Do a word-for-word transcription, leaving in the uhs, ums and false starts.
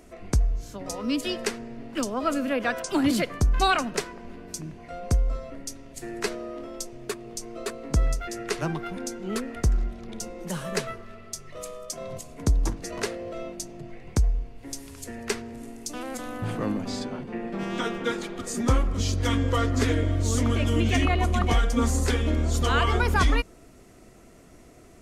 സ്വാമിജി ലോകവിവരമില്ലാത്ത മനുഷ്യൻ മാറുന്നുണ്ട്.